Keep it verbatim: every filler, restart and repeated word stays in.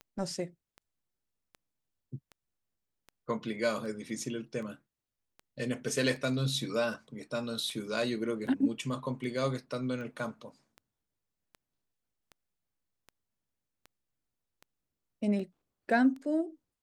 No sé. Complicado, es difícil el tema. En especial estando en ciudad, porque estando en ciudad yo creo que es mucho más complicado que estando en el campo. En el campo,